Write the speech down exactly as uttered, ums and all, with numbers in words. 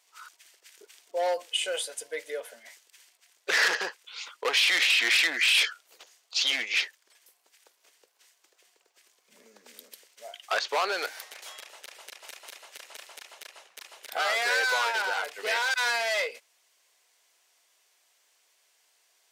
Well, shush, that's a big deal for me. Well, shush, shush, shush. It's huge. I spawned in... Oh, yeah, Bonnie's after me. Die!